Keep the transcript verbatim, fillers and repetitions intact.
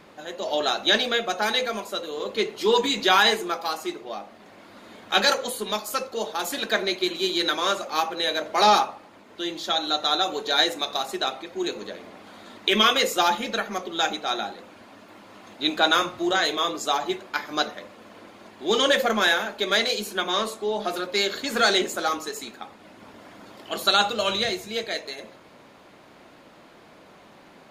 है तो औलाद। यानी मैं बताने का मकसद हो कि जो भी जायज मकासिद हुआ, अगर उस मकसद को हासिल करने के लिए ये नमाज आपने अगर पढ़ा तो इंशाअल्लाह ताला वो जायज मकासिद आपके पूरे हो जाएंगे। इमाम जाहिद रहमतुल्लाहि ताला अलैह, जिनका नाम पूरा इमाम जाहिद अहमद है, उन्होंने फरमाया कि मैंने इस नमाज को हजरत खिज़र अलैहिस्सलाम से सीखा। और सलातुल औलिया इसलिए कहते हैं